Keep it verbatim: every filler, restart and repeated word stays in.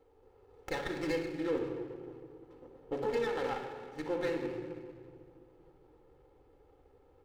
逆ギレ理論怒りながら自己弁理